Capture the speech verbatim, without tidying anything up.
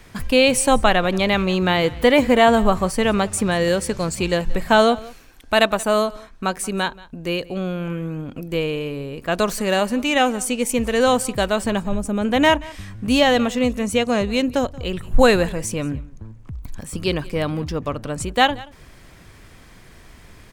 Más que eso, para mañana mínima de tres grados bajo cero, máxima de doce con cielo despejado. Para pasado, máxima de, un, de catorce grados centígrados, así que si entre dos y catorce nos vamos a mantener. Día de mayor intensidad con el viento el jueves recién, así que nos queda mucho por transitar.